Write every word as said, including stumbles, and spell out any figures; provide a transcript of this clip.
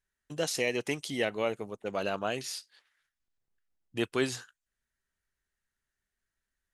Da série, eu tenho que ir agora que eu vou trabalhar mais. Depois,